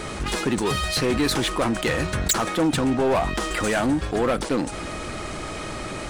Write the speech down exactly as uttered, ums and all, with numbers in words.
그리고 세계 소식과 함께 각종 정보와 교양, 오락 등